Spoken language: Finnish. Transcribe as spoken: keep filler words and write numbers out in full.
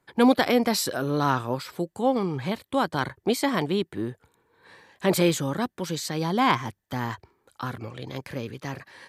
No mutta entäs La Rochefoucauld, herttuatar, missä hän viipyy? Hän seisoo rappusissa ja läähättää, armollinen kreivitär,